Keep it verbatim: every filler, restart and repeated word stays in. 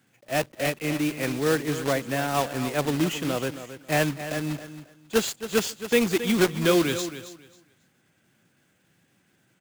at, at Indy and where it is right now and the evolution of it, and, and just, just things that you have noticed